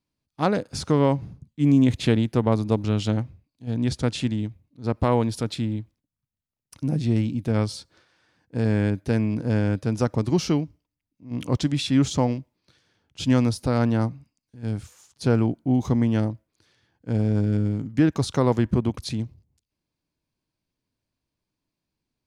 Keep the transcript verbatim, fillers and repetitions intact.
Ale skoro inni nie chcieli, to bardzo dobrze, że nie stracili zapału, nie stracili nadziei i teraz ten, ten zakład ruszył. Oczywiście już są czynione starania w celu uruchomienia wielkoskalowej produkcji.